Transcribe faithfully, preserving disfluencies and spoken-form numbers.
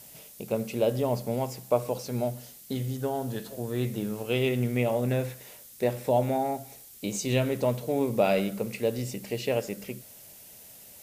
Et comme tu l'as dit, en ce moment, c'est pas forcément évident de trouver des vrais numéros neuf performants. Et si jamais tu en trouves, bah, et comme tu l'as dit, c'est très cher et c'est très